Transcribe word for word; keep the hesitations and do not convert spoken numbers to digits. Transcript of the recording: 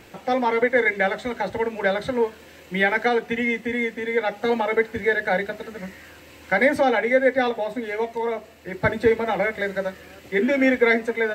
రక్తాలు మరబెట్టే రెండు ఎలక్షన్లు కష్టపడి మూడు ఎలక్షన్లు మీ వెనకాల తిరిగి తిరిగి తిరిగి రక్తాలు మరబెట్టి తిరిగారే కార్యకర్తలు. కనీసం వాళ్ళు అడిగేదైతే వాళ్ళ కోసం ఏ ఒక్క పని చేయమని అడగట్లేదు కదా. ఎందుకు మీరు గ్రహించట్లేదు?